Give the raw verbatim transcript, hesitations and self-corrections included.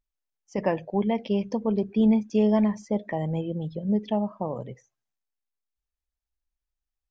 Se calcula que estos boletines llegan a cerca de medio millón de trabajadores.